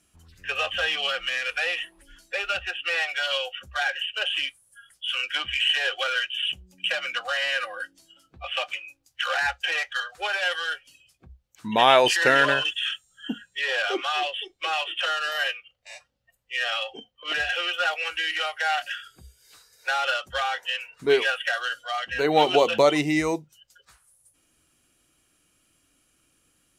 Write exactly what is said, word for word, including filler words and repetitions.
Because I'll tell you what, man, if they, they let this man go for practice, especially some goofy shit, whether it's Kevin Durant or a fucking draft pick or whatever. Miles Turner. Yeah, Miles Miles Turner and, you know, who that, who's that one dude y'all got? Not a uh, Brogdon. They, you guys got rid of Brogdon. They want what, the, Buddy Hield?